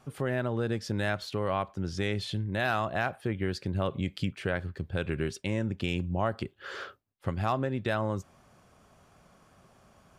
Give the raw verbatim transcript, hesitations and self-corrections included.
For analytics and App Store optimization, now AppFigures can help you keep track of competitors and the game market. From how many downloads